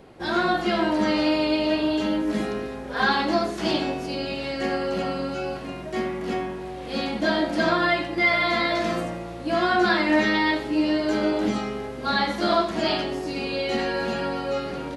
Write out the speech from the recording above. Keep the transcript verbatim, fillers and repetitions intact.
Of your wings, I will sing to you. In the darkness, you're my refuge. My soul clings to you.